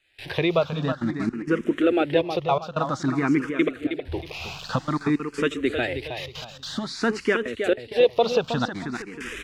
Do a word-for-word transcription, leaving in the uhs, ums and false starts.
खरी बातमी जर कुठलं माध्यम दावा करत असेल की आम्ही खरी बातमी बघतो, खबर सच दिखाए, सो सच क्या है, परसेप्शन आहे.